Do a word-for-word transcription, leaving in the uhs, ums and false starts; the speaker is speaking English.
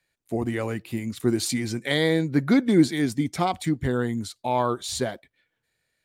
for the L A Kings for this season. And the good news is the top two pairings are set.